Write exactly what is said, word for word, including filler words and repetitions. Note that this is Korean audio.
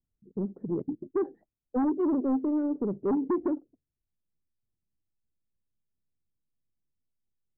그렇구요. 음식이 좀 실망스럽게.